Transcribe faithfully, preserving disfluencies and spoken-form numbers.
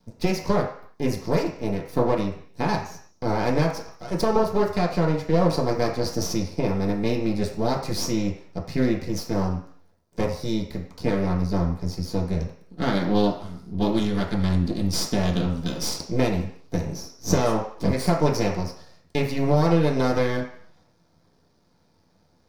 Jace Clark is great in it for what he has. Uh, and that's, it's almost worth catching on H B O or something like that just to see him. And it made me just want to see a period piece film that he could carry on his own because he's so good. All right, well, what would you recommend instead of this? Many things. So, like a couple examples. If you wanted another